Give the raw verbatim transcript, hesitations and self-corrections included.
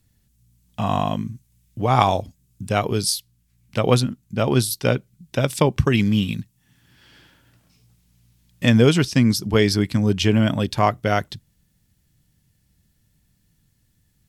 um, wow, that was, that wasn't, that was, that, that felt pretty mean. And those are things, ways that we can legitimately talk back to